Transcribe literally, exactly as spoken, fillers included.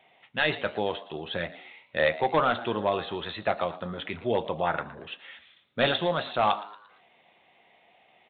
Näistä koostuu se kokonaisturvallisuus ja sitä kautta myöskin huoltovarmuus. Meillä Suomessa